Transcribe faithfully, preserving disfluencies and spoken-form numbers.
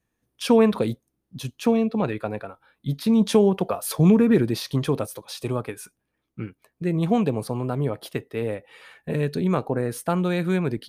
ちょうえんとかじゅっちょうえんとまでいかないかな。いち、にちょうとか、そのレベルで資金調達とかしてるわけです。うん。で、日本でもその波は来てて、えっと、今これ、スタンド エフエム で聞